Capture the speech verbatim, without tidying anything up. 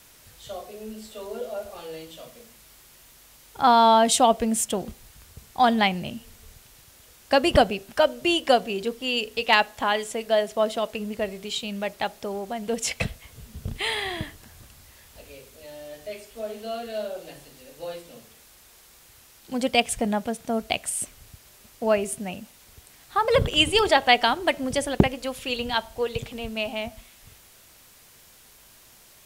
Shopping in store or online shopping? Uh, shopping store, online नहीं. कभी कभी कभी कभी जो कि एक ऐप था जिससे गर्ल्स बहुत शॉपिंग भी करती थी, शीन, बट अब तो वो बंद हो चुका है. okay, टेक्स्ट वॉइस और मैसेज वॉइस नोट? मुझे टेक्स्ट करना पसंद है, टेक्स्ट, वॉइस नहीं. हाँ मतलब इजी हो जाता है काम, बट मुझे ऐसा लगता है कि जो फीलिंग आपको लिखने में है